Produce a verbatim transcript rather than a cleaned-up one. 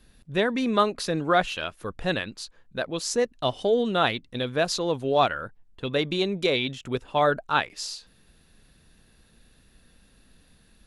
There be monks in Russia, for penance, that will sit a whole night in a vessel of water till they be engaged with hard ice.